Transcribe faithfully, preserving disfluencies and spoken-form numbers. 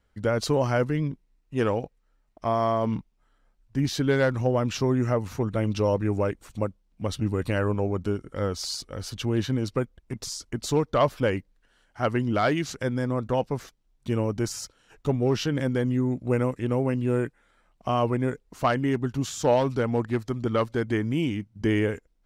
that. So having, you know, um, these children at home, I'm sure you have a full-time job, your wife must be working. I don't know what the uh, situation is, but it's it's so tough, like having life and then on top of, you know, this commotion, and then you, when, you know, when you're, uh, when you're finally able to solve them or give them the love that they need, they